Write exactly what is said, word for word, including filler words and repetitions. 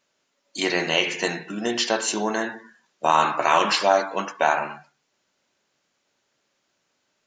Ihre nächsten Bühnenstationen waren Braunschweig und Bern.